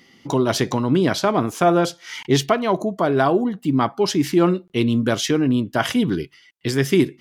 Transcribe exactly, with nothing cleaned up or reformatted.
Con las economías avanzadas, España ocupa la última posición en inversión en intangible, es decir,